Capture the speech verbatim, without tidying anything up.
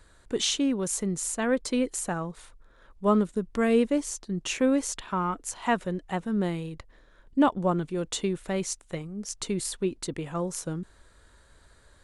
but she was sincerity itself, one of the bravest and truest hearts heaven ever made, not one of your two-faced things, too sweet to be wholesome.